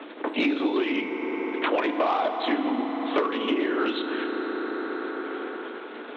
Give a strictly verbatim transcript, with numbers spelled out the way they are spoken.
Easily twenty-five to thirty years.